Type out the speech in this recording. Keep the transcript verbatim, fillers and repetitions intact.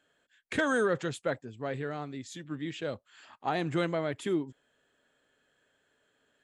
Career retrospectives right here on the Super Review Show. I am joined by my two